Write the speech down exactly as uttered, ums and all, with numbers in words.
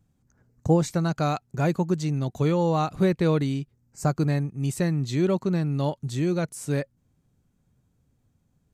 こうした中、外国人の雇用は増えており、昨年にせんじゅうろくねんのじゅうがつ末、